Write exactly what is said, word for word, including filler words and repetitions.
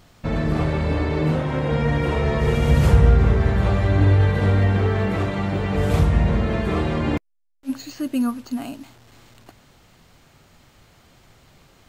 Thanks for sleeping over tonight.